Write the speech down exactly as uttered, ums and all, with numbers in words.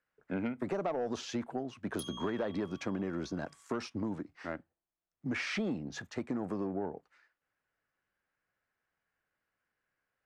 Mm-hmm. Forget about all the sequels, because the great idea of the Terminator is in that first movie. Right. Machines have taken over the world.